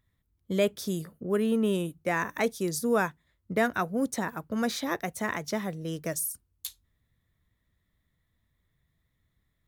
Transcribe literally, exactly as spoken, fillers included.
Lekki wuri ne da ake zuwa don a huta a kuma shaƙata a jihar Legas.